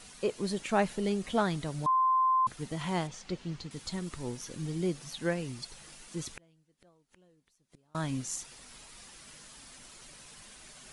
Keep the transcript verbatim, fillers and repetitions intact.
It was a trifle inclined on one side, with the hair sticking to the temples and the lids raised, displaying the dull globes of the eyes.